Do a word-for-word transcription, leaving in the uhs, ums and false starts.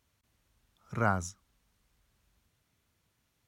raz